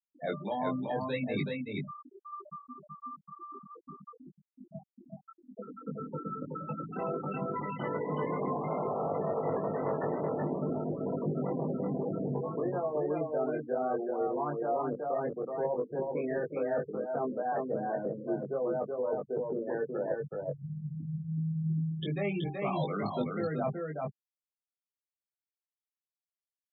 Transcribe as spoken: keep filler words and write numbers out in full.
as long as they need, they need. We know we've done a job where we launch out on strike with twelve to fifteen aircraft, but come back and we still have twelve to fifteen aircraft. Today's Fowler is the third up.